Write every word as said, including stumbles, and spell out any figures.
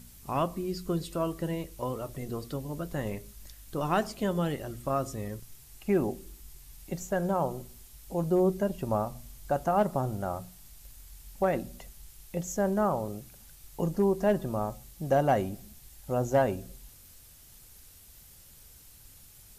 आप भी इसको इंस्टॉल करें और अपने दोस्तों को बताएं। तो आज के हमारे अल्फाज हैं Q, it's a noun, Urdu तर्जुमा कतार बांधना। क्वेल्ट, इट्स अ नाउन, उर्दू तर्जुमा दलाई, रज़ाई।